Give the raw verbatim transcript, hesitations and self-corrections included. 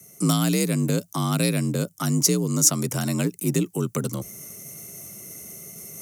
നാല് രണ്ട് ആറ് രണ്ട് അഞ്ച് ഒന്ന് സംവിധാനങ്ങൾ ഇതിൽ ഉൾപ്പെടുന്നു.